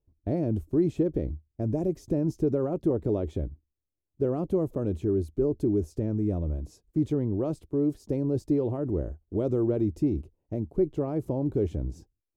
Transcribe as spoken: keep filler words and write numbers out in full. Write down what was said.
and free shipping, and that extends to their outdoor collection. Their outdoor furniture is built to withstand the elements, featuring rust-proof stainless steel hardware, weather-ready teak, and quick-dry foam cushions.